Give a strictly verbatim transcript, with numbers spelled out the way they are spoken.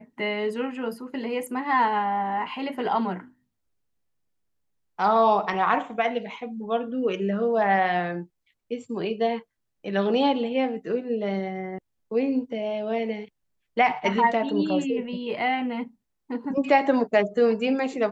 جورج وسوف اللي هي اسمها حلف القمر. اه انا عارفه بقى اللي بحبه برضو اللي هو اسمه ايه ده، الاغنيه اللي هي بتقول آه، وانت وانا. لا يا دي بتاعت ام كلثوم. حبيبي انا. دي بتاعت ام كلثوم دي ماشي، لو